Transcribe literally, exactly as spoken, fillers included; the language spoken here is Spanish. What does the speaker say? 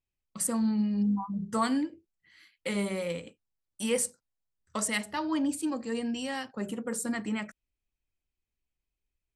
O sea, un montón. eh, y es, o sea, está buenísimo que hoy en día cualquier persona tiene